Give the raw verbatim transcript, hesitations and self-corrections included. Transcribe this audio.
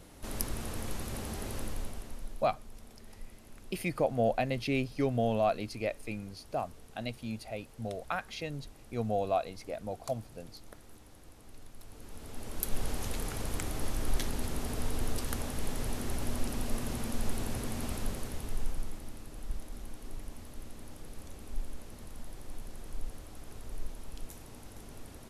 Well, if you've got more energy, you're more likely to get things done. And if you take more actions, you're more likely to get more confidence.